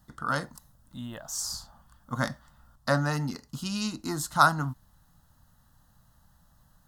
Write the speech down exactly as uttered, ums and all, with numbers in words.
right? Yes. Okay. And then he is kind of